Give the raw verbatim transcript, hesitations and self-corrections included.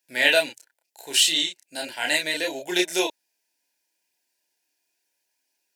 Madam, ಖುಷಿ ನನ್ ಹಣೆ ಮೇಲೆ ಉಗುಳಿದ್ಲು.